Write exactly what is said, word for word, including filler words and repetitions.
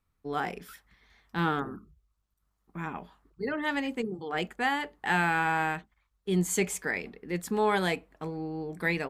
life. Um, wow. We don't have anything like that uh, in sixth grade. It's more like a l- grade